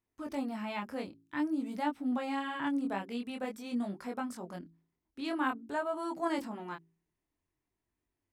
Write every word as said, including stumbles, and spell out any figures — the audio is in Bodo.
फोथायनो हायाखै आंनि बिदा फंबायआ आंनि बागै बेबादि नंखाय बांसावगोन। बेयो माब्लाबाबो गनायथाव नङा!